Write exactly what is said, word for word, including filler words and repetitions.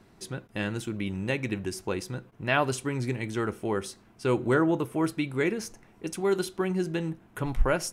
and this would be negative displacement. Now the spring is going to exert a force. So where will the force be greatest? It's where the spring has been compressed